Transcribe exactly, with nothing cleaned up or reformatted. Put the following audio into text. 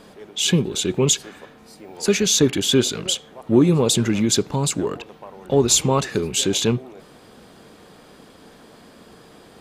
symbol sequence. Such as safety systems, where you must introduce a password, or the smart home system,